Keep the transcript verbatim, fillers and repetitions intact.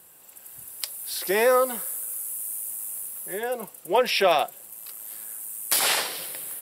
Scan, and one shot.